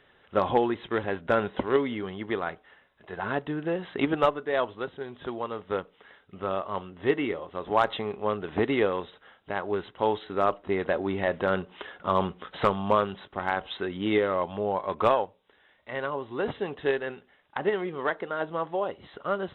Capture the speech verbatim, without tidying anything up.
the Holy Spirit has done through you, and you be like, did I do this? Even the other day I was listening to one of the the um, videos. I was watching one of the videos that was posted up there that we had done um, some months, perhaps a year or more ago, and I was listening to it, and I didn't even recognize my voice. Honestly,